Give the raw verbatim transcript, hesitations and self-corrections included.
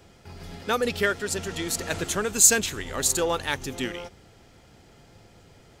Not many characters introduced at the turn of the century are still on active duty.